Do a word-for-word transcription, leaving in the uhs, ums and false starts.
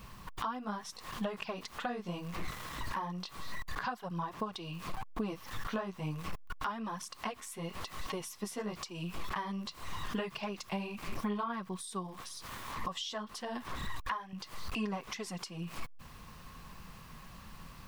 I must locate clothing and cover my body with clothing. I must exit this facility and locate a reliable source of shelter and electricity.